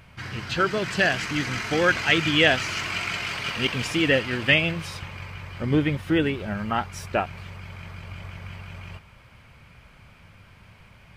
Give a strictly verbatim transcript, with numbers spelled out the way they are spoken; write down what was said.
A turbo test using Ford I D S, and you can see that your vanes are moving freely and are not stuck.